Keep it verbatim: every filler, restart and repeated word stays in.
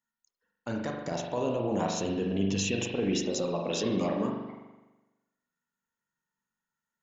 En cap cas poden abonar-se indemnitzacions previstes en la present norma.